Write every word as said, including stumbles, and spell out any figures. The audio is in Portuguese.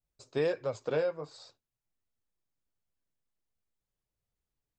te- das trevas.